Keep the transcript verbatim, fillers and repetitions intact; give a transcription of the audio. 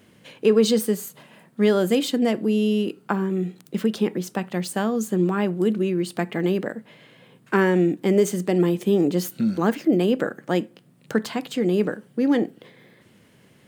It was just this realization that we, um, if we can't respect ourselves, then why would we respect our neighbor? Um, and this has been my thing. Just hmm. love your neighbor. Like, protect your neighbor. We went